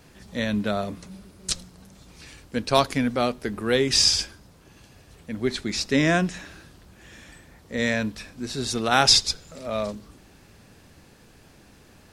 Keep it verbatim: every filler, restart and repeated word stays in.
And uh, been talking about the grace in which we stand. And this is the last uh,